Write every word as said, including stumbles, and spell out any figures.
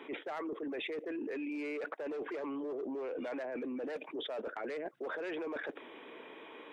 يستعملوا في المشاتل اللي اقتنوا فيها معناها من منابت مصادق عليها، وخرجنا ما